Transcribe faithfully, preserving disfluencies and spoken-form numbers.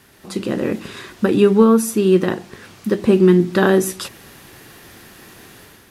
together, but you will see that the pigment does